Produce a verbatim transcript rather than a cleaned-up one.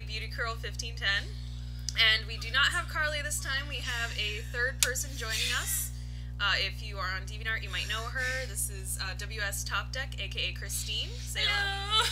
Beauty Curl fifteen ten. And we do not have Carly this time. We have a third person joining us. Uh, if you are on DeviantArt, you might know her. This is uh, W S Top Deck, aka Christine. Say hello.